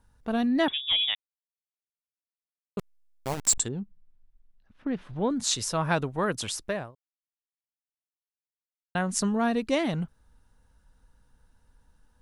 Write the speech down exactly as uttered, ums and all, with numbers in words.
But I never wants to. For if once she saw how the words are spelled, pronounce them right again.